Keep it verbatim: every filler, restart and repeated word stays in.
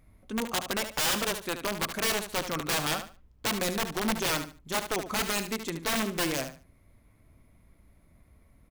ਨੂੰ ਆਪਣੇ ਆਮ ਰਸਤੇ ਤੋਂ ਵੱਖਰਾ ਰਸਤਾ ਚੁਣਦਾ ਹਾਂ ਤਾਂ ਮੈਨੂੰ ਗੁੰਮ ਜਾਣ ਜਾਂ ਧੋਖਾ ਦੇਣ ਦੀ ਚਿੰਤਾ ਹੁੰਦੀ ਹੈ।